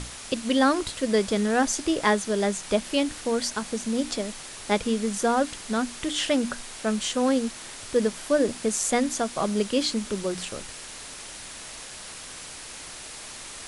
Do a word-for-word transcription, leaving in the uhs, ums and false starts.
It belonged to the generosity as well as defiant force of his nature that he resolved not to shrink from showing to the full his sense of obligation to Bulstrode.